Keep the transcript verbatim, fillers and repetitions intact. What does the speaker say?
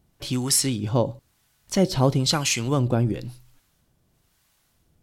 提乌斯以后，在朝廷上询问官员，